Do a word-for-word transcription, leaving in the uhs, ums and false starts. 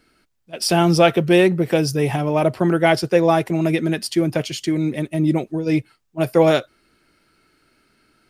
That sounds like a big because they have a lot of perimeter guys that they like and want to get minutes to and touches to, and, and, and you don't really want to throw a